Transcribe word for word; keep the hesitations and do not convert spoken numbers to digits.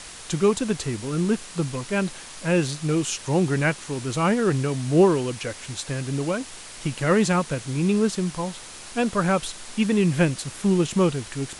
to go to the table and lift the book, and, as no stronger natural desire and no moral objection stand in the way, he carries out that meaningless impulse, and perhaps even invents a foolish motive to explain